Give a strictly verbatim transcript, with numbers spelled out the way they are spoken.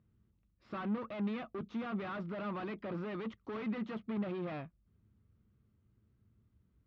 ਸਾਨੂੰ ਇੰਨੀਆਂ ਉੱਚੀਆਂ ਵਿਆਜ ਦਰਾਂ ਵਾਲੇ ਕਰਜ਼ੇ ਵਿੱਚ ਕੋਈ ਦਿਲਚਸਪੀ ਨਹੀਂ ਹੈ।